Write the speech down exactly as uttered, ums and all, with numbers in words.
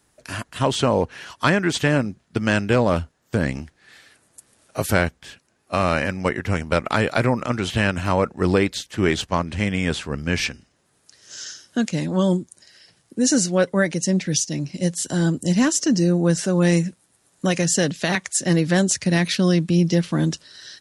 How so? I understand the Mandela thing effect uh, and what you're talking about. I, I don't understand how it relates to a spontaneous remission. Okay, well, this is what where it gets interesting. It's um, it has to do with the way, like I said, facts and events could actually be different